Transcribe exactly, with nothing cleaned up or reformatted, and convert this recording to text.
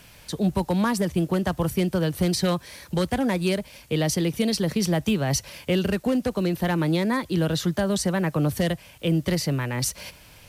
Un poco más del cincuenta por ciento del censo votaron ayer en las elecciones legislativas. El recuento comenzará mañana y los resultados se van a conocer en tres semanas.